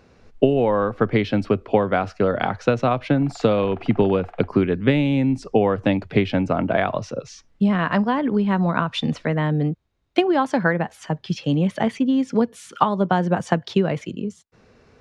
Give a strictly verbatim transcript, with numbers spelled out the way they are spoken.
or for patients with poor vascular access options, so people with occluded veins or think patients on dialysis. Yeah, I'm glad we have more options for them. And I think we also heard about subcutaneous I C Ds. What's all the buzz about sub-Q I C Ds?